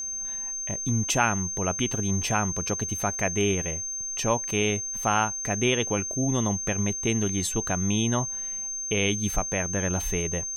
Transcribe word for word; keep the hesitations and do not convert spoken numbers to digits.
eh, inciampo, la pietra d'inciampo, ciò che ti fa cadere, ciò che fa cadere qualcuno non permettendogli il suo cammino e gli fa perdere la fede.